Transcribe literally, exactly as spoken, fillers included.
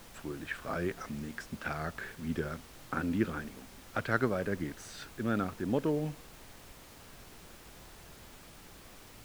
fröhlich frei am nächsten Tag wieder an die Reinigung. Attacke, weiter geht's. Immer nach dem Motto: